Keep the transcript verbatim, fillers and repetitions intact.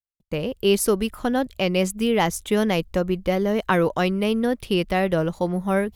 তে এই ছবিখনত এন এছ ডি ৰাষ্ট্ৰীয় নাট্য বিদ্যালয় আৰু অন্যান্য থিয়েটাৰ দলসমূহৰ